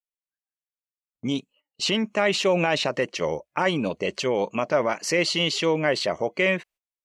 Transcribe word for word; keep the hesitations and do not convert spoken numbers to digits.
に、身体障害者手帳、愛の手帳または精神障害者保健